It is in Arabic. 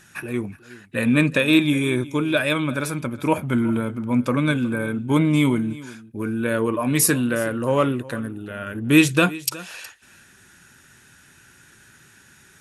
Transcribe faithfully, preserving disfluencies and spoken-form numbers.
احلى يوم. لان انت ايه اللي كل ايام المدرسه انت بتروح بال- بالبنطلون ال- البني وال وال والقميص ال- اللي هو اللي كان ال- البيج ده.